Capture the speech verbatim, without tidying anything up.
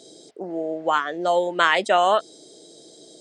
胡環路買咗